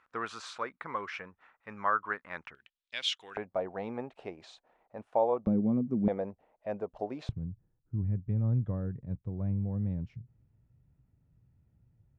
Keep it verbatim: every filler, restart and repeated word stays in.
There was a slight commotion, and Margaret entered, escorted by Raymond Case, and followed by one of the women and the policeman who had been on guard at the Langmore mansion.